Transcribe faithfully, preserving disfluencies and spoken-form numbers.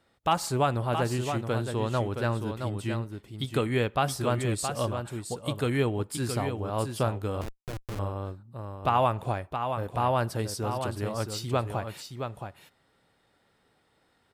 八十万的话再去区分说，那我这样子平均一个月八十万除以十二嘛，我一个月我至少我要赚个呃呃八万块，八万八万乘以十二是九十六，呃七万块，七万块。